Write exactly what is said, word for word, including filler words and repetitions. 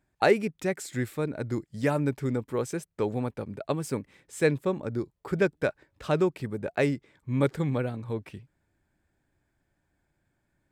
ꯑꯩꯒꯤ tax refund ꯑꯗꯨ ꯌꯥꯝꯅ ꯊꯨꯅ ꯄ꯭ꯔꯣꯁꯦꯁ ꯇꯧꯕ ꯃꯇꯝꯗ ꯑꯃꯁꯨꯡ ꯁꯦꯟꯐꯝ ꯑꯗꯨ ꯈꯨꯗꯛꯇ ꯊꯥꯗꯣꯛꯈꯤꯕꯗ ꯑꯩ ꯃꯊꯨꯝ-ꯃꯔꯥꯡ ꯍꯧꯈꯤ ꯫